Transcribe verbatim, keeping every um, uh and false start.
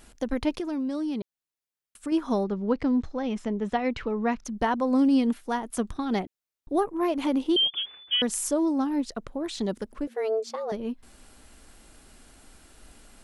The particular millionaire freehold of Wickham Place and desired to erect Babylonian flats upon it. What right had he for so large a portion of the quivering jelly?